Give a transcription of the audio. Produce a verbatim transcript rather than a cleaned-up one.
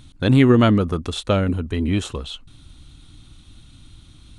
Then he remembered that the stone had been useless.